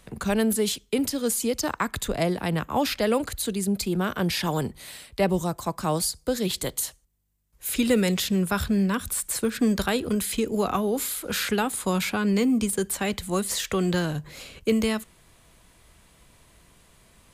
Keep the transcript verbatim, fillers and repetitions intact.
können sich Interessierte aktuell eine Ausstellung zu diesem Thema anschauen. Deborah Krockhaus berichtet. Viele Menschen wachen nachts zwischen drei und vier Uhr auf. Schlafforscher nennen diese Zeit Wolfsstunde. In der